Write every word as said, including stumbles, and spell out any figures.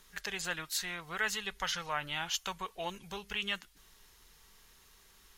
Проект резолюции выразили пожелание, чтобы он был принят